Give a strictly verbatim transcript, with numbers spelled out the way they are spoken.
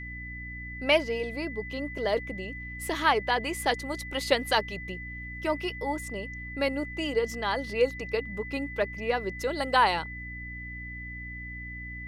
ਮੈਂ railway booking clerk ਦੀ ਸਹਾਇਤਾ ਦੀ ਸੱਚਮੁੱਚ ਪ੍ਰਸ਼ੰਸਾ ਕੀਤੀ ਕਿਉਂਕਿ ਉਸ ਨੇ ਮੈਨੂੰ ਧੀਰਜ ਨਾਲ ਰੇਲ ਟਿਕਟ ਬੁਕਿੰਗ ਪ੍ਰਕਿਰਿਆ ਵਿੱਚੋਂ ਲੰਘਾਇਆ।